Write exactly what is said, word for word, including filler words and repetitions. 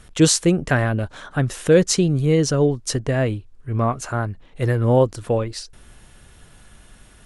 "Just think, Diana, I'm thirteen years old today," remarked Han in an awed voice.